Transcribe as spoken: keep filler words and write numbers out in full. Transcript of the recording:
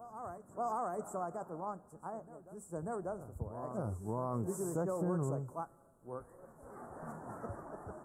All right. Well, all right. So I got the wrong. I, this is I've never done this before. Actually. Yeah, wrong Usually section. Usually the show works like clockwork.